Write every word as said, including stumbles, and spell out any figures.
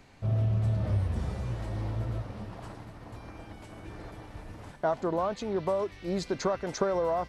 After launching your boat, ease the truck and trailer off